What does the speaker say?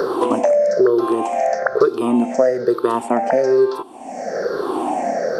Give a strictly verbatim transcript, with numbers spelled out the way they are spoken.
Like a little good quick game to play, Big Bass Arcade.